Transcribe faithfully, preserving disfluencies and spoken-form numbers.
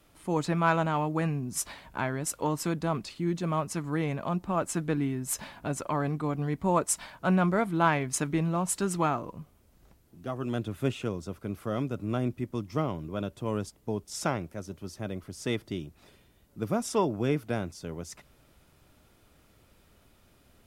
forty mile an hour winds. Iris also dumped huge amounts of rain on parts of Belize. As Oren Gordon reports, a number of lives have been lost as well. Government officials have confirmed that nine people drowned when a tourist boat sank as it was heading for safety. The vessel Wave Dancer was